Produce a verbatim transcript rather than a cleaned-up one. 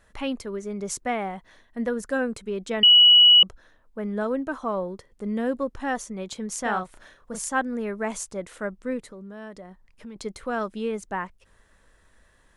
Painter was in despair, and there was going to be a general job, when lo and behold, the noble personage himself was suddenly arrested for a brutal murder committed twelve years back.